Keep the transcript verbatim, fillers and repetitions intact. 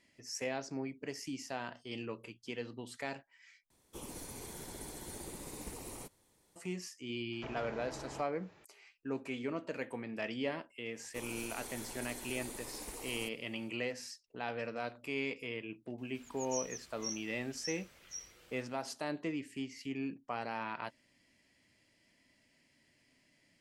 seas muy precisa en lo que quieres buscar. Office y la verdad está suave. Lo que yo no te recomendaría es el atención a clientes eh, en inglés. La verdad que el público estadounidense es bastante difícil para